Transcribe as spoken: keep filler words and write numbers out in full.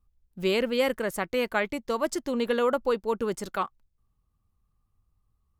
வேர்வையா இருக்குற சட்டைய கழட்டி துவைச்ச துணிகளோட போய் போட்டு வச்சிருக்கான்.